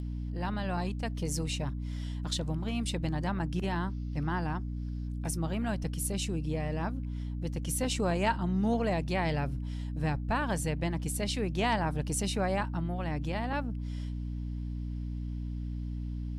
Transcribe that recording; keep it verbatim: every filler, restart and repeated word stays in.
למה לא היית כזושה? עכשיו אומרים שבן אדם מגיע למעלה, אז מראים לו את הכיסא שהוא הגיע אליו, ואת הכיסא שהוא היה אמור להגיע אליו. והפער הזה בין הכיסא שהוא הגיע אליו לכיסא שהוא היה אמור להגיע אליו,